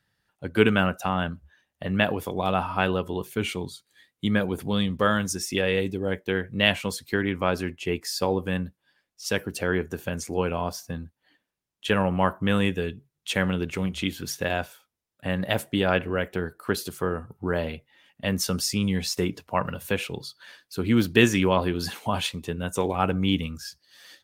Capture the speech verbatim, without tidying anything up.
a good amount of time and met with a lot of high-level officials. He met with William Burns, the C I A director, National Security Advisor Jake Sullivan, Secretary of Defense Lloyd Austin, General Mark Milley, the chairman of the Joint Chiefs of Staff, and F B I Director Christopher Wray, and some senior State Department officials. So he was busy while he was in Washington. That's a lot of meetings.